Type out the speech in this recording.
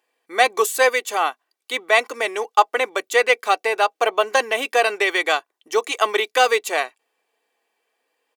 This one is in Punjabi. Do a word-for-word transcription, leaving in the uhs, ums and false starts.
ਮੈਂ ਗੁੱਸੇ ਵਿੱਚ ਹਾਂ ਕਿ ਬੈਂਕ ਮੈਨੂੰ ਆਪਣੇ ਬੱਚੇ ਦੇ ਖਾਤੇ ਦਾ ਪ੍ਰਬੰਧਨ ਨਹੀਂ ਕਰਨ ਦੇਵੇਗਾ ਜੋ ਕਿ ਅਮਰੀਕਾ ਵਿੱਚ ਹੈ।